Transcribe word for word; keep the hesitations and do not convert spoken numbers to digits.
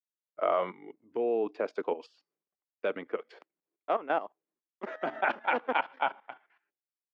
Um, bull testicles that have been cooked. Oh, no.